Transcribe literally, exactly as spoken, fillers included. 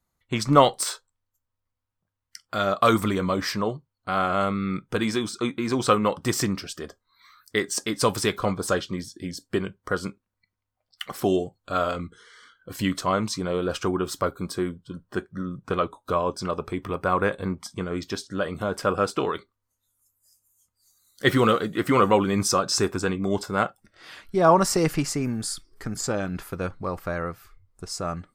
he's not uh, overly emotional, um, but he's also, he's also not disinterested. It's it's obviously a conversation he's he's been present for um, a few times. You know, Lestral would have spoken to the, the the local guards and other people about it, and you know, he's just letting her tell her story. If you want to, if you want to roll an insight to see if there's any more to that. Yeah, I want to see if he seems concerned for the welfare of the son.